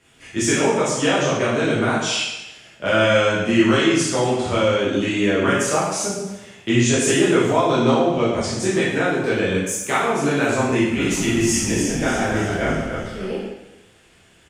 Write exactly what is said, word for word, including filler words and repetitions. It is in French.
Et c'est drôle parce qu'hier, je regardais le match euh, des Rays contre euh, les Red Sox et j'essayais de voir le nombre, parce que tu sais, maintenant, tu as la, la petite case, là, la zone des prises qui est dessinée à l'écran.